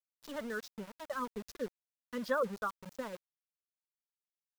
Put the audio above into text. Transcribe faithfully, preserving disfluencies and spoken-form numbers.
She had nursed him and Alfie too, and Joe used often say,